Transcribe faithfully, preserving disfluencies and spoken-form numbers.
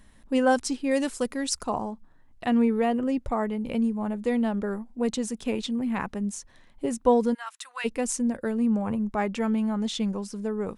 We love to hear the flickers call, and we readily pardon any one of their number, which, as occasionally happens, is bold enough to wake us in the early morning by drumming on the shingles of the roof.